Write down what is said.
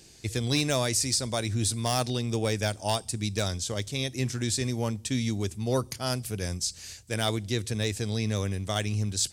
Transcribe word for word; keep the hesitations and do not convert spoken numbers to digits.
if in Lino I see somebody who's modeling the way that ought to be done. So I can't introduce anyone to you with more confidence than I would give to Nathan Lino in inviting him to speak